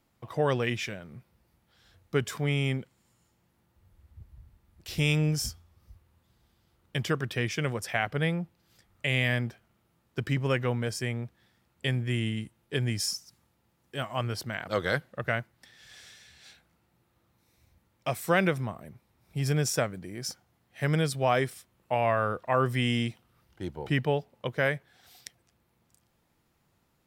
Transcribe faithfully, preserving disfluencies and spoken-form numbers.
a correlation between King's interpretation of what's happening and the people that go missing in the in these you know, on this map. Okay. Okay. A friend of mine, he's in his seventies. Him and his wife are R V people. People, okay?